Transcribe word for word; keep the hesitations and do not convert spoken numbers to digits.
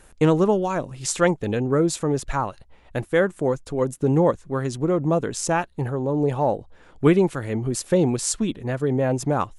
In a little while he strengthened and rose from his pallet, and fared forth towards the north, where his widowed mother sat in her lonely hall, waiting for him whose fame was sweet in every man's mouth.